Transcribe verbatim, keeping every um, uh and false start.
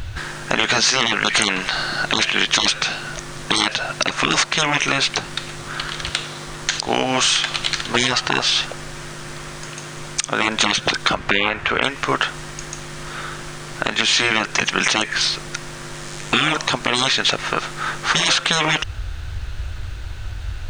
And you can see we can actually just add a fifth keyword list. Course masters. And then just combine to input. And you see that it will take all combinations of the first keyword